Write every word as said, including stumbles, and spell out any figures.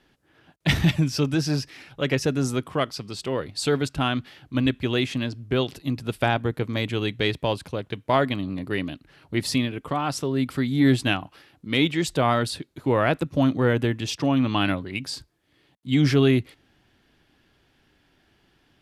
And so this is, like I said, this is the crux of the story. Service time manipulation is built into the fabric of Major League Baseball's collective bargaining agreement. We've seen it across the league for years now. Major stars who are at the point where they're destroying the minor leagues, usually